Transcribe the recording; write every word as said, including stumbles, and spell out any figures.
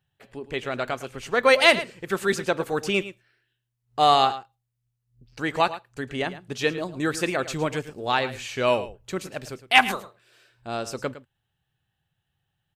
Patreon.com slash push breakaway. And if you're free September fourteenth, uh, three o'clock, three p.m., the Gin Mill, New York City, our two hundredth live show. two hundredth episode ever. Uh, so come